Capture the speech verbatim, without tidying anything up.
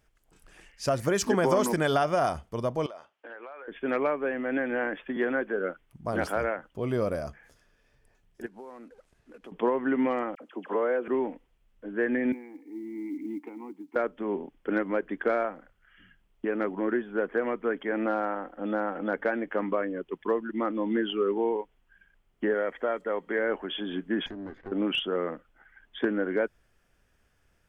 Σας βρίσκουμε λοιπόν, εδώ στην Ελλάδα, πρώτα απ' όλα. Ελλάδα, στην Ελλάδα είμαι, ναι, ναι, στη γενέτερα. Μια χαρά. Πολύ ωραία. Λοιπόν, το πρόβλημα του Προέδρου δεν είναι η, η ικανότητά του πνευματικά για να γνωρίζει τα θέματα και να, να, να κάνει καμπάνια. Το πρόβλημα, νομίζω εγώ, και αυτά τα οποία έχω συζητήσει με στενούς συνεργάτες,